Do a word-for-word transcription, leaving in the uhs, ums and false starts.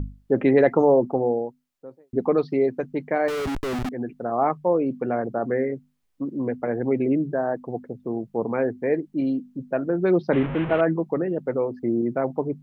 Yo quisiera como, como, no sé, yo conocí a esta chica en, en- en el trabajo y pues la verdad me, me parece muy linda, como que su forma de ser y, y tal vez me gustaría intentar algo con ella, pero sí da un poquito